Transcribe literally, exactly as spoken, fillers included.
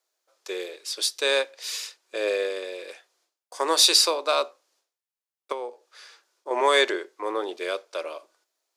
て、そして、えー、この思想だと思えるものに出会ったら